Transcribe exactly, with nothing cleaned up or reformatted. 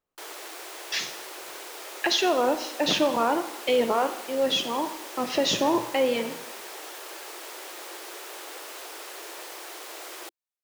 Acuɣef, acuɣer, ayɣer, iwacu, ɣef wacu, ayen.